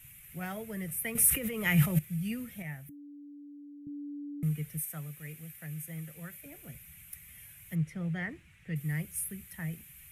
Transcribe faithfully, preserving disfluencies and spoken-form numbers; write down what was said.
Well, when it's Thanksgiving, I hope you have and get to celebrate with friends and or family. Until then, good night, sleep tight.